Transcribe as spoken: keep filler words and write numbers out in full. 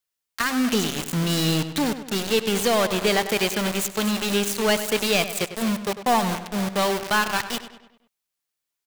Anglismi. Tutti gli episodi della serie sono disponibili su sbs punto com punto au barra